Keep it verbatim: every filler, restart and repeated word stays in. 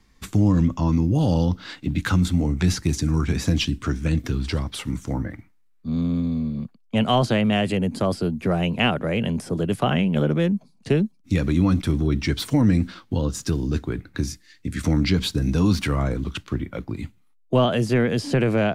form on the wall, it becomes more viscous in order to essentially prevent those drops from forming. Mm. And also, I imagine it's also drying out, right? And solidifying a little bit too? Yeah, but you want to avoid drips forming while it's still a liquid, because if you form drips, then those dry, it looks pretty ugly. Well, is there a sort of a,